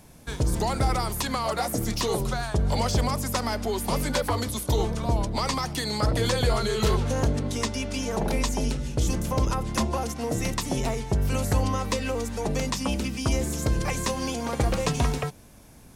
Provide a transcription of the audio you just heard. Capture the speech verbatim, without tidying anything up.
Squander and see my audacity choke. I'm watching my sister my post, nothing there for me to scope. Man macking, Makelele on the low. K D B, I'm crazy. Shoot from out the box, no safety. I flow so my velos, no Benji, V V S. I saw me, Macabegi.